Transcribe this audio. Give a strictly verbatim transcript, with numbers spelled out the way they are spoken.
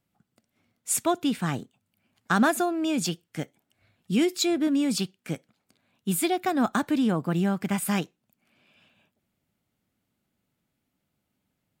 Spotify、Amazon Music、YouTube Music、いずれかのアプリをご利用ください。